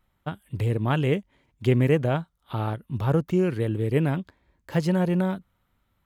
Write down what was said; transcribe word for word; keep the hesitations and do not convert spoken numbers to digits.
ᱰᱷᱮᱨ ᱢᱟᱞ ᱮ ᱜᱮᱢᱮᱨᱮᱫᱟ ᱟᱨ ᱵᱷᱟᱨᱚᱛᱤᱭᱚ ᱨᱮᱞᱣᱮ ᱨᱮᱱᱟᱜ ᱠᱷᱟᱡᱽᱱᱟ ᱨᱮᱱᱟᱜ